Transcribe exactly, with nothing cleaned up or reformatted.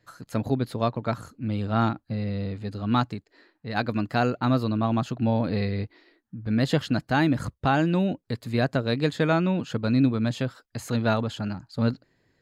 צמחו בצורה כל כך מהירה ודרמטית. אגב, מנכ"ל אמזון אמר משהו כמו, במשך שנתיים הכפלנו את טביעת הרגל שלנו, שבנינו במשך עשרים וארבע שנה. זאת אומרת,